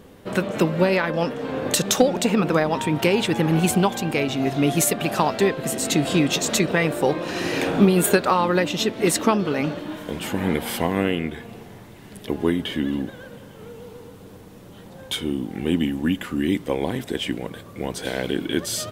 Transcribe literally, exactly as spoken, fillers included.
The, the way I want to talk to him and the way I want to engage with him, and he's not engaging with me, he simply can't do it because it's too huge, it's too painful, means that our relationship is crumbling. I'm trying to find a way to to maybe recreate the life that you want, once had. It, it's